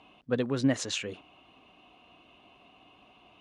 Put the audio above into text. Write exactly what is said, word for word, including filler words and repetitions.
but it was necessary.